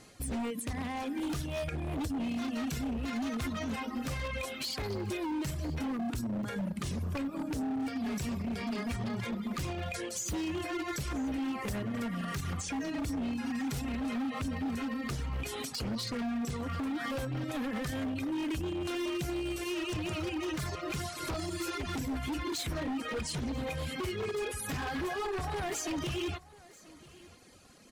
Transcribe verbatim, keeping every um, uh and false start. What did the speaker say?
自在你眼里，闪电掠过茫茫的风雨，心里的情意，产生模糊和迷离。风不停吹过去，雨洒落我心底。